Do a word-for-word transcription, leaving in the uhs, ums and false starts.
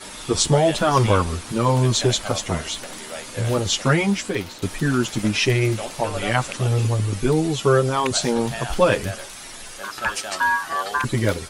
The small-town barber knows his customers, and when a strange face appears to be shaved on the afternoon when the bills are announcing a play, together.